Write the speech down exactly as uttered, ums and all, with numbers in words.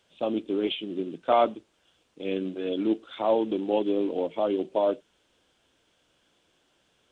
some iterations in the C A D and uh, look how the model or how your part